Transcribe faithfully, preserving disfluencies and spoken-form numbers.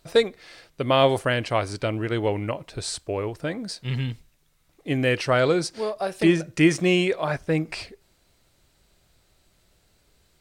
I think the Marvel franchise has done really well not to spoil things mm-hmm. in their trailers. Well, I think Dis- Disney, I think,